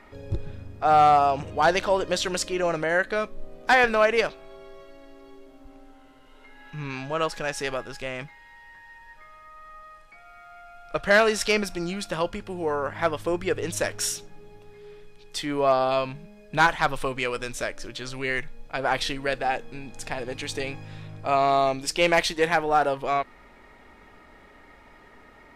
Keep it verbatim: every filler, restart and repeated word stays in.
Um, why they called it Mister Mosquito in America, I have no idea. Hmm, what else can I say about this game? Apparently this game has been used to help people who are, have a phobia of insects to um, not have a phobia with insects, which is weird. I've actually read that, and it's kind of interesting. Um, this game actually did have a lot of... Um,